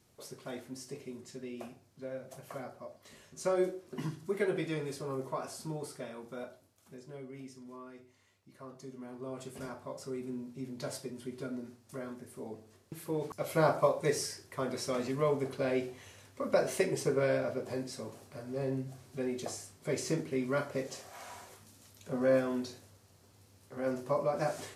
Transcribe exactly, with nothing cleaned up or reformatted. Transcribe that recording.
the clay from sticking to the, the, the flower pot. So we're going to be doing this one on quite a small scale, but there's no reason why you can't do them around larger flower pots or even, even dustbins. We've done them round before. For a flower pot this kind of size, you roll the clay probably about the thickness of a, of a pencil, and then, then you just very simply wrap it around, around the pot like that.